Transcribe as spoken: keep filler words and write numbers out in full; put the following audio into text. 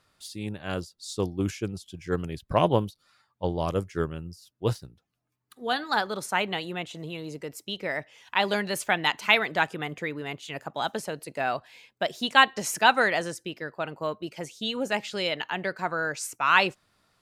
seen as solutions to Germany's problems, a lot of Germans listened. One little side note, you mentioned, you know, he's a good speaker. I learned this from that Tyrant documentary we mentioned a couple episodes ago, but he got discovered as a speaker, quote unquote, because he was actually an undercover spy